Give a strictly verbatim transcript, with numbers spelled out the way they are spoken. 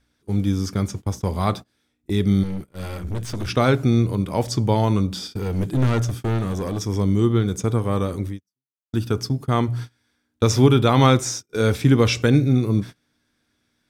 um dieses ganze Pastorat eben äh, mitzugestalten und aufzubauen und äh, mit Inhalt zu füllen, also alles, was an Möbeln et cetera da irgendwie dazu kam. Das wurde damals äh, viel über Spenden und